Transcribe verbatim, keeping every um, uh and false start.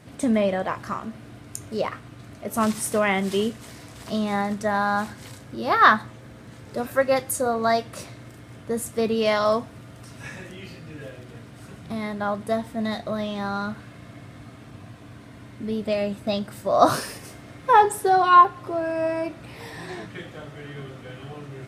tomato dot com. Yeah, it's on Store Envy. And uh, yeah, don't forget to like this video. You should do that again. And I'll definitely uh, be very thankful. I'm so awkward.